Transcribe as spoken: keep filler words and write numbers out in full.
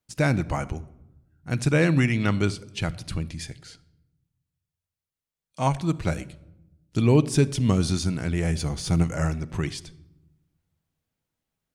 Standard Bible, and today I'm reading Numbers chapter twenty-six. After the plague, the Lord said to Moses and Eleazar, son of Aaron the priest,